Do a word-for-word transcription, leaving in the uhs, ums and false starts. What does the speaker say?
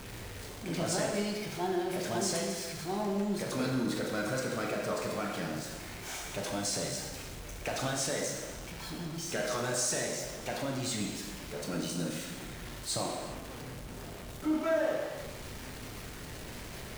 quatre-vingt-sept, quatre-vingt-neuf, quatre-vingt-sept, quatre-vingt-onze, quatre-vingt-douze, quatre-vingt-treize, quatre-vingt-quatorze, quatre-vingt-quinze, quatre-vingt-seize, quatre-vingt-seize, quatre-vingt-seize, quatre-vingt-dix-huit, quatre-vingt-dix-neuf, cent. Coupé!